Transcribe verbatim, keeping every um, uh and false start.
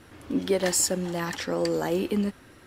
get us some natural light in the